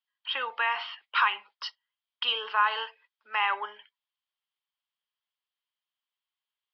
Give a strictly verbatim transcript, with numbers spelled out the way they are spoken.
rhywbeth, paent, gilfael, mewn.